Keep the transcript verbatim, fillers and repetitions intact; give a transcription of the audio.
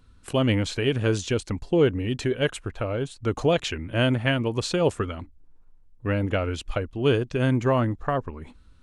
Fleming Estate has just employed me to expertise the collection and handle the sale for them." Rand got his pipe lit and drawing properly.